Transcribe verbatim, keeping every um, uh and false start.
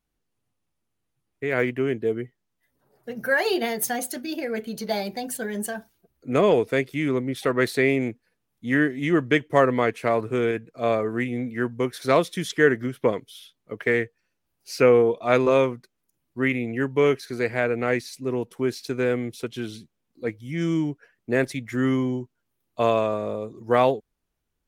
Hey, how you doing, Debbie? Great, and it's nice to be here with you today. Thanks, Lorenzo. No, thank you. Let me start by saying you're you were a big part of my childhood, uh, reading your books because I was too scared of Goosebumps. Okay, so I loved reading your books because they had a nice little twist to them, such as like you, Nancy Drew, uh, Ralph